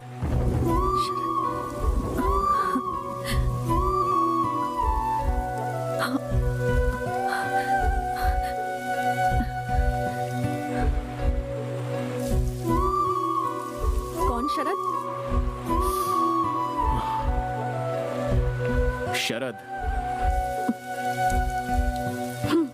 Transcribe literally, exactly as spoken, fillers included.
कौन शरद? शरद